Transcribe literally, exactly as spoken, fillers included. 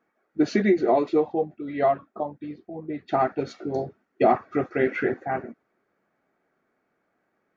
The city is also home to York County's only charter school, York Preparatory Academy.